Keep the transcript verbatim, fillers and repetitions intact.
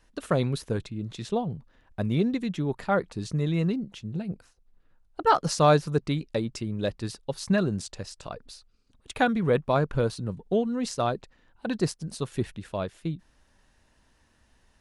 The frame was thirty inches long, and the individual characters nearly an inch in length, about the size of the D eighteen letters of Snellen's test types, which can be read by a person of ordinary sight at a distance of fifty-five feet.